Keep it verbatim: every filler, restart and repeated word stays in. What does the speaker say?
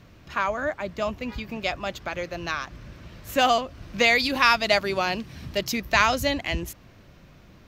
power, I don't think you can get much better than that. So there you have it, everyone. The two thousand